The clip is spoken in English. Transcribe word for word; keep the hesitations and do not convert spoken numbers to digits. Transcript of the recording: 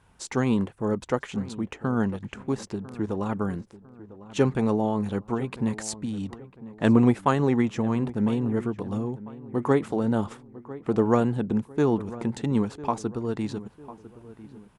Strained for obstructions, we turned and twisted through the labyrinth, jumping along at a breakneck speed, and when we finally rejoined the main river below, were grateful enough, for the run had been filled with continuous possibilities of